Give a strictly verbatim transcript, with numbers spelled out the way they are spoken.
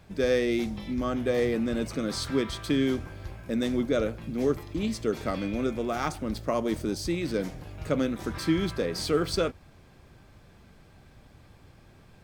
Day, Monday, and then it's going to switch to, and then we've got a northeaster coming, one of the last ones probably for the season, coming for Tuesday. Surf's up